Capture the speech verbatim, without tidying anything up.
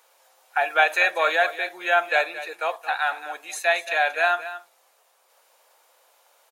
البته باید بگویم در این کتاب تعمدی سعی کردم